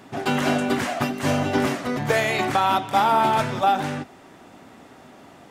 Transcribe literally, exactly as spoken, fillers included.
Bem, babá,